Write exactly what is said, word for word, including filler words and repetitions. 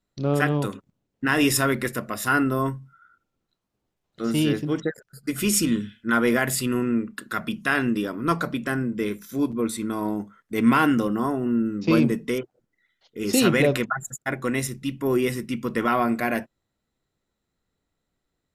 No, no. Exacto. Nadie sabe qué está pasando. Sí, Entonces, sí, pucha, es difícil navegar sin un c- capitán, digamos, no capitán de fútbol, sino de mando, ¿no? Un buen sí, D T, eh, sí, saber claro. que vas a estar con ese tipo y ese tipo te va a bancar a